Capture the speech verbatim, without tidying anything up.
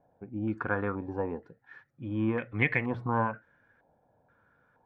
и королевы Елизаветы. И мне, конечно,